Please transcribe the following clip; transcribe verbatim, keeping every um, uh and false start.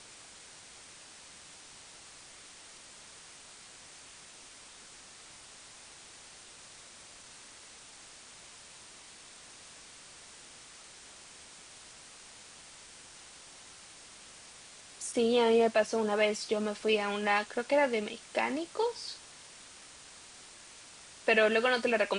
Sí, a mí me pasó una vez, yo me fui a una, creo que era de mecánicos, pero luego no te lo recomiendo